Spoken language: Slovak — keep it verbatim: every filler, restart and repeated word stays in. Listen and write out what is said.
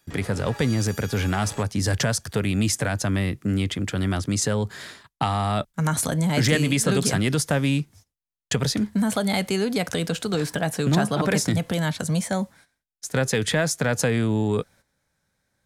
prichádza o peniaze, pretože nás platí za čas, ktorý my strácame niečím, čo nemá zmysel. A, a následne aj žiadny výsledok ľudia sa nedostaví. Čo prosím? Následne aj tí ľudia, ktorí to študujú, strácajú no, čas, lebo keď to neprináša zmysel. Strácajú čas, strácajú